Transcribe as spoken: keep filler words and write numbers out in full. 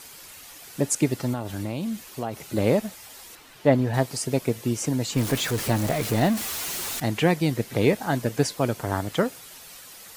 Let's give it another name, like player. Then you have to select the Cinemachine virtual camera again and drag in the player under this follow parameter.